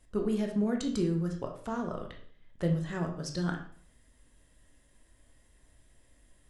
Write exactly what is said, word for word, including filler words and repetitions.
but we have more to do with what followed than with how it was done.